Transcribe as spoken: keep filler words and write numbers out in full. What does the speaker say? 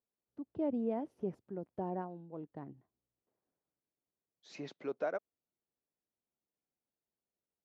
¿Tú qué harías si explotara un volcán? Si explotara